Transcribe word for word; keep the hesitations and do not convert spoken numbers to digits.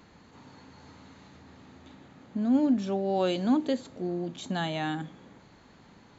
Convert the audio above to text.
ну джой ну ты скучная